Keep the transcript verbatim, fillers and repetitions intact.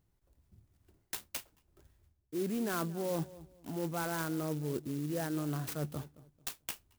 iri na abụọ mụbara anọ bụ iri anọ na asatọ.